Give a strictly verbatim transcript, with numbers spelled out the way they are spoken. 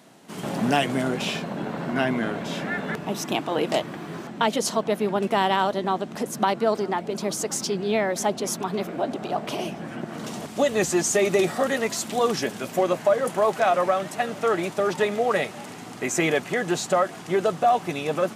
Nightmarish. Nightmarish. I just can't believe it. I just hope everyone got out and all the, because my building, I've been here sixteen years. I just want everyone to be okay. Witnesses say they heard an explosion before the fire broke out around ten thirty Thursday morning. They say it appeared to start near the balcony of a